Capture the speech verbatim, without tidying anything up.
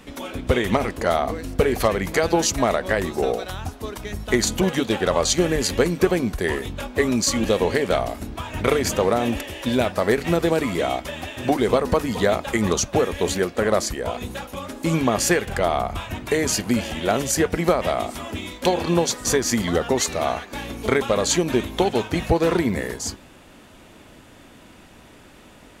Premarca, Prefabricados Maracaibo. Estudio de Grabaciones veinte veinte en Ciudad Ojeda. Restaurant La Taberna de María, Boulevard Padilla en Los Puertos de Altagracia. Inmacerca es vigilancia privada. Tornos Cecilio Acosta, reparación de todo tipo de rines.